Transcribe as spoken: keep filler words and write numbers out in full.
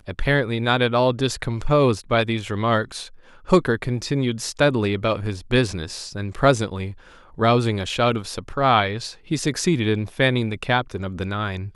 Apparently not at all discomposed by these remarks, Hooker continued steadily about his business, and presently, rousing a shout of surprise, he succeeded in fanning the captain of the nine.